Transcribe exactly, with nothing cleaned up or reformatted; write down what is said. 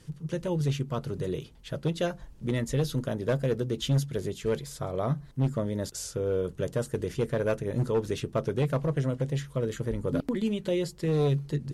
plătea optzeci și patru de lei. Și atunci, bineînțeles, un candidat care dă de cincisprezece ori sala, nu-i convine să plătească de fiecare dată încă optzeci și patru de lei, că aproape își mai plătește școala de șoferi încă o dată. Limita este